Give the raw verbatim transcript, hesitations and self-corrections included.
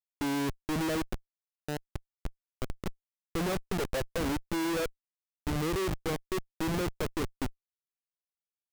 मेरे